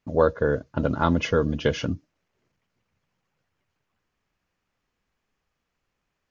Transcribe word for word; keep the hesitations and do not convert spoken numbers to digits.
worker and an amateur magician.